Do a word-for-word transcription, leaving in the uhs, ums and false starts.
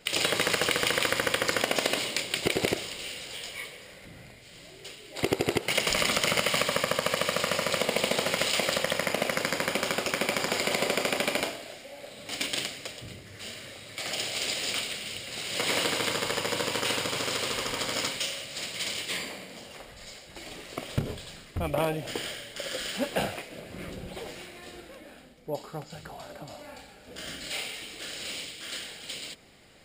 Not behind you. Walk across that corner, come on.